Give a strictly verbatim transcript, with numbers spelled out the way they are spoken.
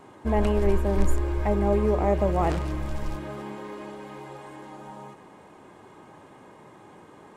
many reasons. I know you are the one.